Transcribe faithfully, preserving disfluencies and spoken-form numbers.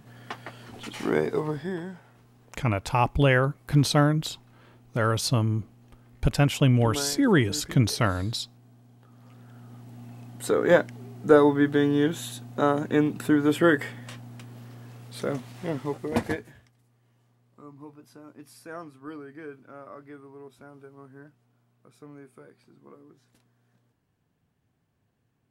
Just right over here. Kind of top layer concerns. There are some potentially more serious concerns. So yeah, that will be being used uh, in through this rig. So yeah, hope you like it. Um, hope it sound it sounds really good. Uh, I'll give a little sound demo here of some of the effects. Is what I was